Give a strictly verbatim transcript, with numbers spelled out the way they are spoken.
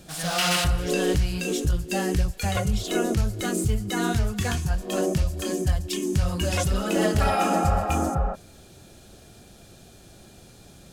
Залили что-то легкое, лишь работа все дорога. От потока значит много, что дорога.